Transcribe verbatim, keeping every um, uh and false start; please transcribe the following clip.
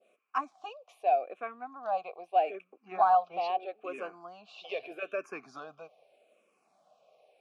I think so. If I remember right, it was like it, yeah, wild magic was yeah. unleashed. Yeah, because that, that's it. Because the